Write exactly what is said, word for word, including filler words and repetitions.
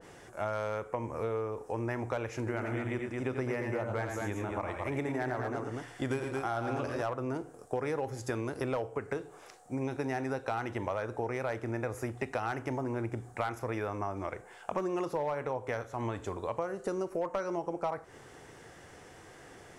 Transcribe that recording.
ഇപ്പം ഒന്നേ മുക്കാൽ ലക്ഷം രൂപയാണെങ്കിൽ ഇരുപത്തയ്യായിരം രൂപ അഡ്വാൻസ് ചെയ്യുന്ന പറയും. എങ്കിലും ഞാൻ അവിടെ നിന്ന് ഇത് നിങ്ങൾ അവിടെ നിന്ന് കൊറിയർ ഓഫീസിൽ ചെന്ന് എല്ലാം ഒപ്പിട്ട് നിങ്ങൾക്ക് ഞാനിത് കാണിക്കുമ്പോൾ, അതായത് കൊറിയർ അയക്കുന്നതിൻ്റെ റെസിപ്റ്റ് കാണിക്കുമ്പോൾ നിങ്ങൾ എനിക്ക് ട്രാൻസ്ഫർ ചെയ്ത് തന്നാന്ന് പറയും. അപ്പോൾ നിങ്ങൾ സ്വാഭാവികമായിട്ട് ഓക്കെ സമ്മതിച്ചു കൊടുക്കും. അപ്പോൾ ചെന്ന് ഫോട്ടോ ഒക്കെ നോക്കുമ്പോൾ കറക്റ്റ്